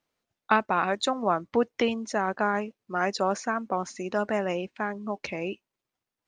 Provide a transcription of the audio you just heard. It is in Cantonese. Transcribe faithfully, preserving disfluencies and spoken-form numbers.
阿爸喺中環砵甸乍街買左三磅士多啤梨返屋企